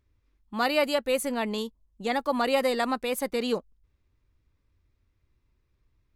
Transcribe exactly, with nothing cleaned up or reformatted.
மரியாதையா பேசுங்க அண்ணி. எனக்கும் மரியாதை இல்லாம பேசத் தெரியும்.